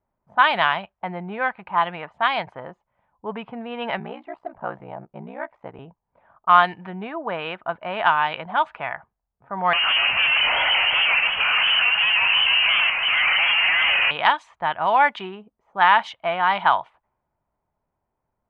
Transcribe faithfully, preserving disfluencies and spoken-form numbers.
Sinai and the New York Academy of Sciences will be convening a major symposium in New York City on the new wave of A I in healthcare. For more A S dot org slash AI health.